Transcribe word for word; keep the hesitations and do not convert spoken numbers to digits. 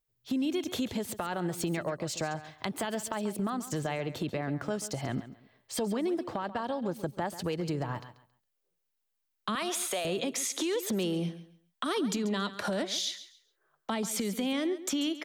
He needed to keep his spot on the senior orchestra and satisfy his mom's desire to keep Aaron close to him, so winning the quad battle was the best way to do that. I say, excuse me, I do not push. By Suzanne Teague